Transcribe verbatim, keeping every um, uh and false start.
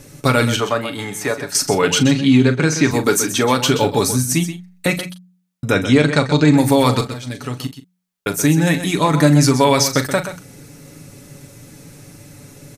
paraliżowanie inicjatyw społecznych i represje wobec działaczy opozycji, ekipa Gierka podejmowała doraźne kroki operacyjne i organizowała spektakl